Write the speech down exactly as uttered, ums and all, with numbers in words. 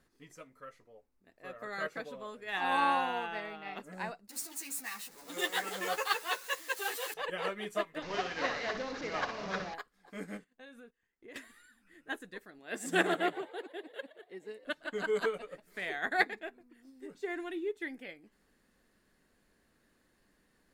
Need something crushable. For, uh, for our, our crushable. crushable. Yeah. Oh, very nice. I, just don't say smashable. Yeah, that means something completely different. Yeah, yeah don't say that. Don't say that. That is a, yeah, that's a different list. Is it? Fair. Sharon, what are you drinking?